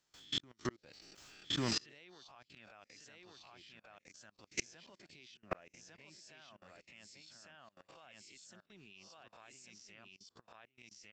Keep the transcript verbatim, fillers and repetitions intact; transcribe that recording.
to improve it. To improve today we're talking about today we're talking about exemplification, right? It may sound like a fancy term, but it simply means providing examples, providing examples.